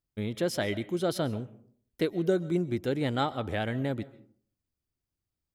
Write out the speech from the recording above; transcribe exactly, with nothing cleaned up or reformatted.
न्हंयेच्या सायडीकूच आसा न्हूं, तें उदक बीन भितर येना अभयारण्या भितर.